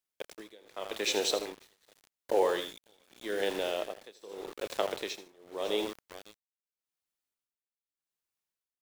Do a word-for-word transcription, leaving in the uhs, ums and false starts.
a three-gun competition or something, or you're in a, a pistol competition and you're running,